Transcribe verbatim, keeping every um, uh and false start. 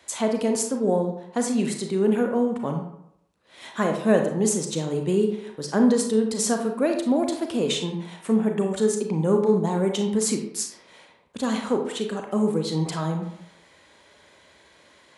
his head against the wall as he used to do in her old one. I have heard that Missus Jellyby was understood to suffer great mortification from her daughter's ignoble marriage and pursuits, but I hope she got over it in time.